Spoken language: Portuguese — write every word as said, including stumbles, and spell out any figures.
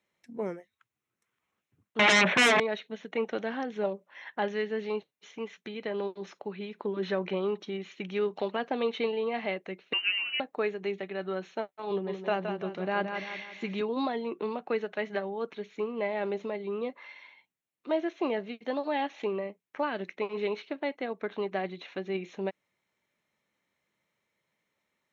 Muito bom, né? Nossa, acho que você tem toda a razão. Às vezes a gente se inspira nos currículos de alguém que seguiu completamente em linha reta, que fez uma coisa desde a graduação, no mestrado, no doutorado, seguiu uma lin uma coisa atrás da outra, assim, né, a mesma linha. Mas, assim, a vida não é assim, né. Claro que tem gente que vai ter a oportunidade de fazer isso, mas